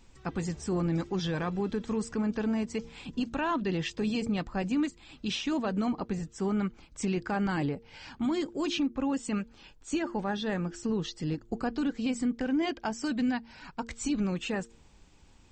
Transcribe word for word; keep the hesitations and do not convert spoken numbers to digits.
оппозиционными уже работают в русском интернете? И правда ли, что есть необходимость еще в одном оппозиционном телеканале? Мы очень просим тех уважаемых слушателей, у которых есть интернет, особенно активно участвовать